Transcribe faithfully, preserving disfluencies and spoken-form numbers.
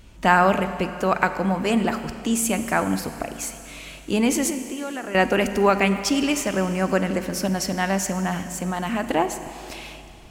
Estados respecto a cómo ven la justicia en cada uno de sus países. Y en ese sentido, la relatora estuvo acá en Chile, se reunió con el Defensor Nacional hace unas semanas atrás